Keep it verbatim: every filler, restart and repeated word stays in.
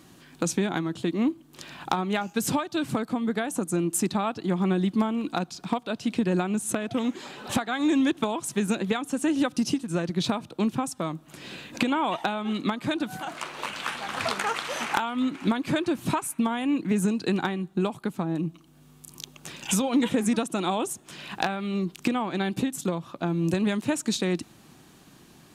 dass wir einmal klicken, ähm, ja, bis heute vollkommen begeistert sind. Zitat Johanna Liebmann, Ad, Hauptartikel der Landeszeitung, vergangenen Mittwochs. Wir, wir haben es tatsächlich auf die Titelseite geschafft, unfassbar. Genau, ähm, man könnte... ähm, man könnte fast meinen, wir sind in ein Loch gefallen. So ungefähr sieht das dann aus. Ähm, genau, in ein Pilzloch. Ähm, denn wir haben festgestellt,